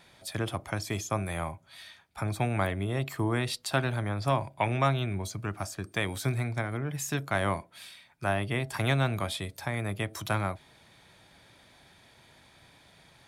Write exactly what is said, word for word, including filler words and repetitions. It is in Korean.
죄를 접할 수 있었네요. 방송 말미에 교회 시찰을 하면서 엉망인 모습을 봤을 때 무슨 생각을 했을까요? 나에게 당연한 것이 타인에게 부당하고